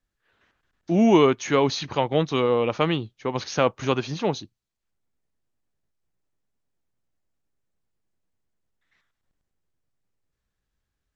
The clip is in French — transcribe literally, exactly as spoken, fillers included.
Ou euh, tu as aussi pris en compte euh, la famille, tu vois, parce que ça a plusieurs définitions aussi.